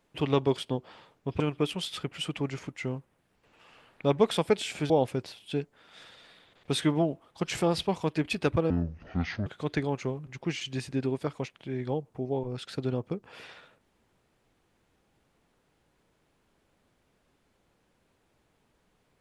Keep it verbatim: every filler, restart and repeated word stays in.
autour de la boxe, non. Ma première passion, ce serait plus autour du foot, tu vois. La boxe, en fait, je faisais quoi, en fait, tu sais. Parce que bon, quand tu fais un sport quand t'es petit, t'as pas la même que quand t'es grand, tu vois. Du coup, j'ai décidé de refaire quand j'étais grand pour voir euh, ce que ça donnait un peu.